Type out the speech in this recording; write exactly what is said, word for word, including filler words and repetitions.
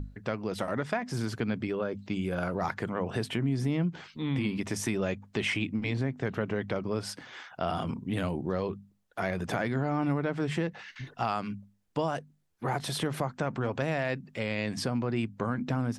Douglas artifacts? Is this going to be like the uh, Rock and Roll History Museum? Mm. Do you get to see like the sheet music that Frederick Douglass, um, you know, wrote Eye of the Tiger on or whatever the shit? Um, but Rochester fucked up real bad, and somebody burnt down his